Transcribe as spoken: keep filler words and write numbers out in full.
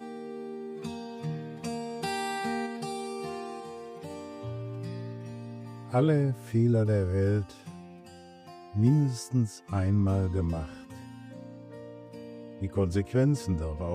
Alle Fehler der Welt mindestens einmal gemacht. Die Konsequenzen daraus